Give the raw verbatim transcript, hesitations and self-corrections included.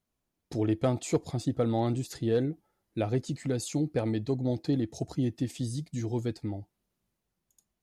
Pour les peintures principalement industrielles, la réticulation permet d'augmenter les propriétés physiques du revêtement.